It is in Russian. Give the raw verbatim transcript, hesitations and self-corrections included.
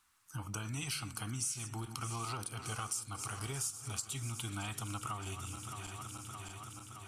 В дальнейшем комиссия будет продолжать опираться на прогресс, достигнутый на этом направлении.